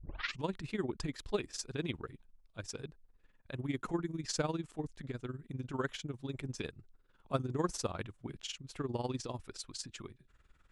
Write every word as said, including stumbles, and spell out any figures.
"Should like to hear what takes place, at any rate," I said, and we accordingly sallied forth together in the direction of Lincoln's Inn, on the north side of which Mister Lawley's office was situated.